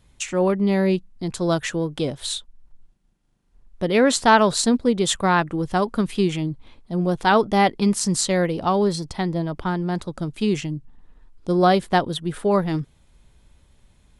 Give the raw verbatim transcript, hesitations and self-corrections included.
extraordinary intellectual gifts. But Aristotle simply described without confusion and without that insincerity always attendant upon mental confusion, the life that was before him.